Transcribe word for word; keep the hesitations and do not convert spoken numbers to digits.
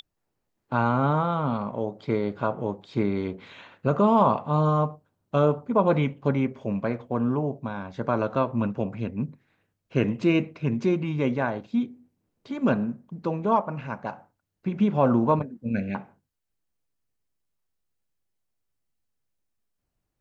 อ่าโอเคครับโอเคแล้วก็เออเออพี่ปอพอดีพอดีผมไปค้นรูปมาใช่ป่ะแล้วก็เหมือนผมเห็นเห็นเจเห็นเจดีย์ใหญ่ๆที่ที่เหมือนตรงยอดมันหักอ่ะพี่พี่พอรู้ว่ามันอยู่ตรงไหนอ่ะ